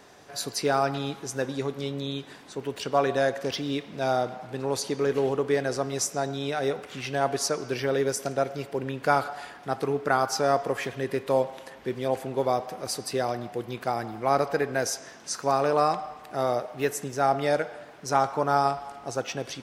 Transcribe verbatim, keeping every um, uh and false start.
sociální znevýhodnění. Jsou to třeba lidé, kteří v minulosti byli dlouhodobě nezaměstnaní a je obtížné, aby se udrželi ve standardních podmínkách na trhu práce, a pro všechny tyto by mělo fungovat sociální podnikání. Vláda tedy dnes schválila věcný záměr zákona a začne přípravu